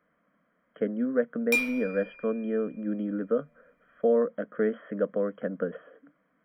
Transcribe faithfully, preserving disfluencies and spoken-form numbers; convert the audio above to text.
Can you recommend me a restaurant near Unilever four Acres Singapore Campus?